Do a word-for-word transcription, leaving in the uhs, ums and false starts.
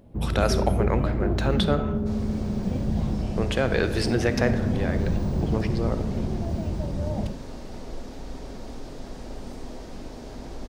Och, da ist auch mein Onkel, meine Tante. Und ja, wir, wir sind eine sehr kleine Familie eigentlich, muss man schon sagen.